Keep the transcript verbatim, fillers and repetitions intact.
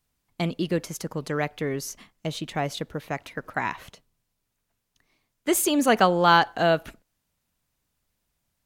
and egotistical directors as she tries to perfect her craft. This seems like a lot of